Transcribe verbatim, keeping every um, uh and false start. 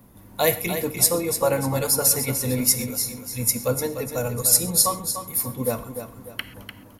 Ha escrito episodios para numerosas series televisivas, principalmente para Los Simpson y Futurama.